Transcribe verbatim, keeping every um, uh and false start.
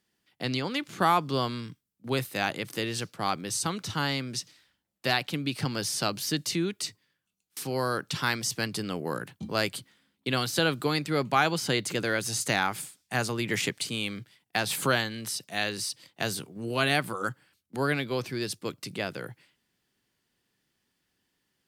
And the only problem with that, if that is a problem, is sometimes that can become a substitute for time spent in the Word. Like, you know, instead of going through a Bible study together as a staff, as a leadership team, as friends, as as whatever, we're going to go through this book together.